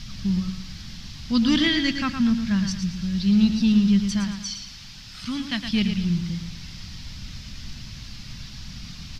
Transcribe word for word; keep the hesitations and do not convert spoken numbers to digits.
O durere de cap năprastică, rinichii înghețați, fruntea fierbinte.